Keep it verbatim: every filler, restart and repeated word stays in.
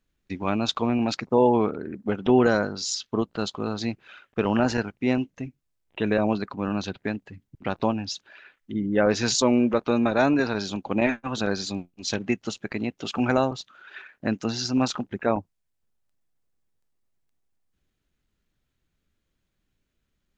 iguanas comen más que todo eh, verduras, frutas, cosas así, pero una serpiente, ¿qué le damos de comer a una serpiente? Ratones. Y a veces son ratones más grandes, a veces son conejos, a veces son cerditos pequeñitos congelados. Entonces es más complicado.